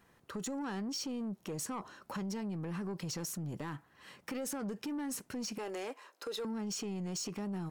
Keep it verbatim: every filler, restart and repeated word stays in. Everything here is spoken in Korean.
도종환 시인께서 관장님을 하고 계셨습니다. 그래서 느낌 한 스푼 시간에 도종환 시인의 시가 나옵니다.